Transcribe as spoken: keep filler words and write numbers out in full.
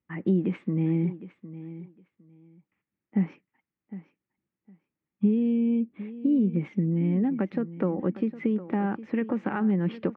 あ、いいですね。確かに。へえ、いいですね。なんかちょっと落ち着いた、それこそ雨の日と